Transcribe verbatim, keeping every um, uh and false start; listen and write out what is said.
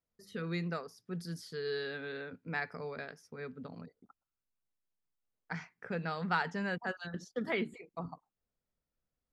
支持 Windows，不支持 macOS，我也不懂为什么。哎，可能吧，真的它的适配性不好。